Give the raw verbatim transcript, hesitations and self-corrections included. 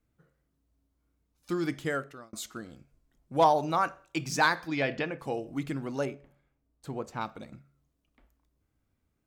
through the character on screen. While not exactly identical, we can relate to what's happening.